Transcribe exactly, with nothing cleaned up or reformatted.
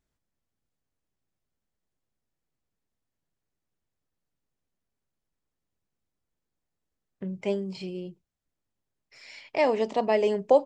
Entendi. É, eu já trabalhei um pouco.